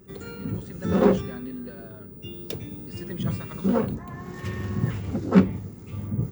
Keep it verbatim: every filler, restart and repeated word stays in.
الموسم ده بلاش يعني السيتي مش احسن حاجه خالص.